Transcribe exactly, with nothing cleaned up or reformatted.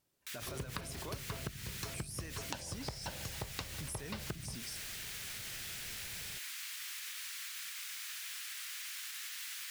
La phrase d'après, c'est quoi? Q sept X six, X N X X.